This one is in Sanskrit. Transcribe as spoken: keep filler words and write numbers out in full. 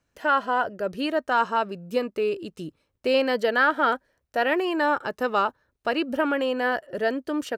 अर्थाः गभीरताः विद्यन्ते इति, तेन जनाः तरणेन अथवा परिभ्रमणेन रन्तुं शक्नुवन्ति।